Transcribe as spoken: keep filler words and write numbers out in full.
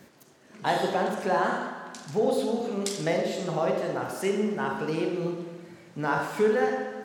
Also ganz klar, wo suchen Menschen heute nach Sinn, nach Leben, nach Fülle?